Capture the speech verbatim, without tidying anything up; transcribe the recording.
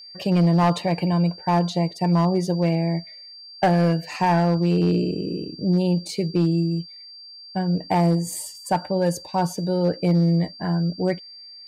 working in an alter economic project, I'm always aware of how we need to be um, as supple as possible in um, working